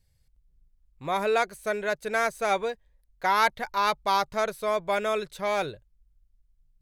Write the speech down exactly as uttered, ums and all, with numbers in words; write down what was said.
महलक संरचनासब काठ आ पाथरसँ बनल छल।